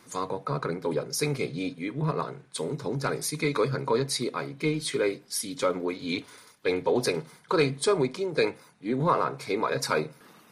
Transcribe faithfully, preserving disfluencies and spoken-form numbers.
法國家嘅領導人星期二與烏克蘭總統澤連斯基舉行過一次危機處理視像會議，並保證佢哋將會堅定與烏克蘭企埋一齊。